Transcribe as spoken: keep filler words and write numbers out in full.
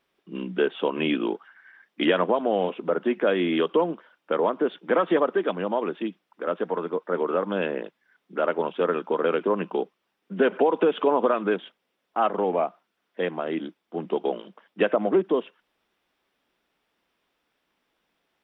de sonido. Y ya nos vamos, Bertica y Otón, pero antes, gracias Bertica, muy amable, sí, gracias por recordarme dar a conocer el correo electrónico deportes con los grandes arroba gmail punto com. Ya estamos listos.